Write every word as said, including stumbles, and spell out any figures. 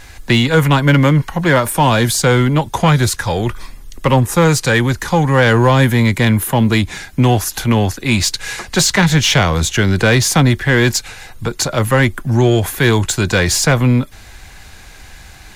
The overnight minimum probably about five, so not quite as cold. But on Thursday, with colder air arriving again from the north to northeast, just scattered showers during the day, sunny periods, but a very raw feel to the day. Seven